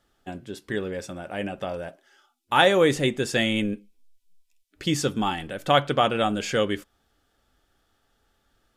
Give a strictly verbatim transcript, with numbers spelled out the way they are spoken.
And just purely based on that, I had not thought of that. I always hate the saying peace of mind. I've talked about it on the show before.